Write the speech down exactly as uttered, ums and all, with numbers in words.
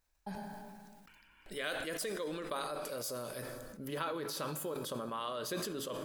Jeg, jeg tænker umiddelbart, altså, at vi har jo et samfund, som er meget selvtillidsopbygget.